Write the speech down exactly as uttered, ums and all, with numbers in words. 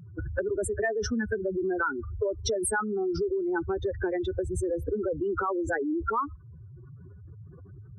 Pentru că se creează și un efect de bumerang. Tot ce înseamnă în jurul unei afaceri care începe să se restrângă din cauza Inca,